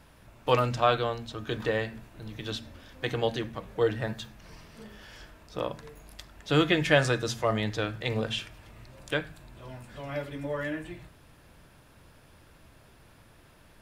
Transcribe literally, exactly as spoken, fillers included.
Bonantagon, so good day, and you can just make a multi-word hint. So, so who can translate this for me into English? Okay? Don't, don't have any more energy?